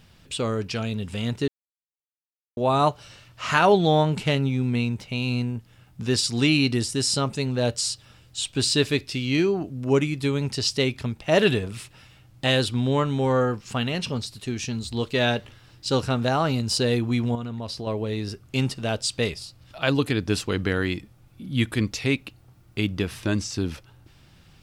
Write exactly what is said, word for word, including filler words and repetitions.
are a giant advantage. While, how long can you maintain this lead? Is this something that's specific to you? What are you doing to stay competitive as more and more financial institutions look at Silicon Valley and say, we want to muscle our ways into that space? I look at it this way, Barry. You can take a defensive